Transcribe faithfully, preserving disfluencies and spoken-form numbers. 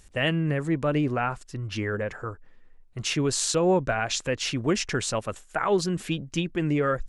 Then everybody laughed and jeered at her, and she was so abashed that she wished herself a thousand feet deep in the earth.